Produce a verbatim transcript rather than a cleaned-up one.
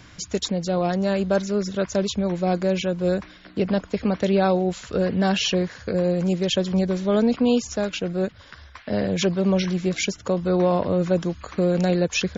działania i bardzo zwracaliśmy uwagę, żeby jednak tych materiałów naszych nie wieszać w niedozwolonych miejscach, żeby, żeby możliwie wszystko było według najlepszych